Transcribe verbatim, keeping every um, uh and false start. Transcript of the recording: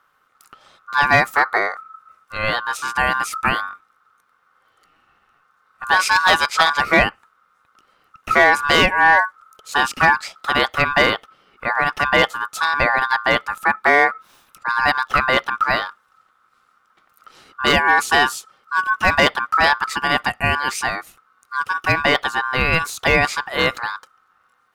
I remember, and this is during the spring. Vincent has a change of heart. Cares me her, says Coach, get in teammate. You're going to teammate to the team, you're going to teammate to football. You're going to teammate and pray. Mira says, you can teammate and pray, but you don't have to earn yourself. You can teammate as a new and scarce and agent.